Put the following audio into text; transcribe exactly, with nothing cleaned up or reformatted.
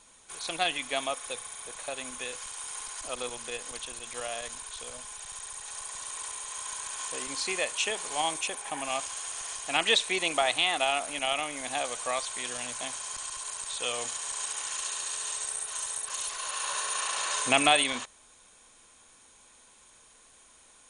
sometimes you gum up the, the cutting bit a little bit, which is a drag. So, but you can see that chip, long chip coming off, and I'm just feeding by hand. I don't, you know, I don't even have a cross feed or anything. So, and I'm not even